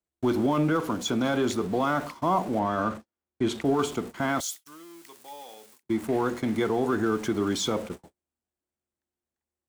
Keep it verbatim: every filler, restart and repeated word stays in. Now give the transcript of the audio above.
with one difference, and that is the black hot wire is forced to pass through the bulb before it can get over here to the receptacle.